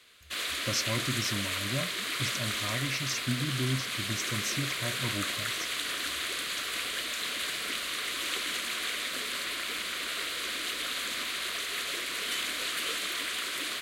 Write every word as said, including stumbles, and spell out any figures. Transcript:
Das heutige Somalia ist ein tragisches Spiegelbild der Distanziertheit Europas.